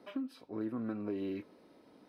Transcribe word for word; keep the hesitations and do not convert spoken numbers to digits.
Leave them in the